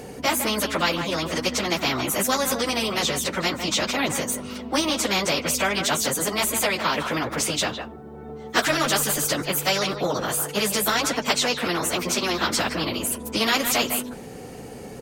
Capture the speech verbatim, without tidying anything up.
Best means of providing healing for the victim and their families, as well as illuminating measures to prevent future occurrences. We need to mandate restorative justice as a necessary part of criminal procedure. Our criminal justice system is failing all of us. It is designed to perpetuate criminals and continuing harm to our communities. The United States